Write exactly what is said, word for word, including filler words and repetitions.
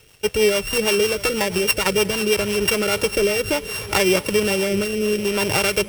توفيها الليلة الماضية استعدادا لرمي الجمرات الثلاث أو يقضون يومين لمن أراد